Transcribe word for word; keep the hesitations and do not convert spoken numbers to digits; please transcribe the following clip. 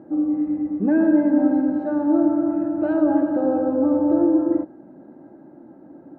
慣れない